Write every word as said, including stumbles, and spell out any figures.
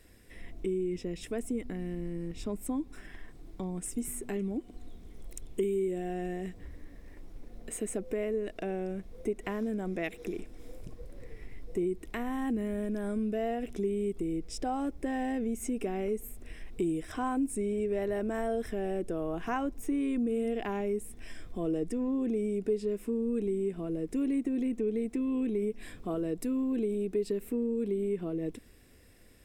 Et j'ai choisi une chanson en suisse allemand. Et euh, ça s'appelle euh, Dit Ahnen am Bergli. Dit Ahnen am Bergli, dit steht der weisse Geiss. Ich kann sie welle melken, da haut sie mir Eis. Holle Duli, bist ein Fuli, holle Duli, Duli, Duli, Duli. Holle Duli, bist ein Fuli, holle Duli.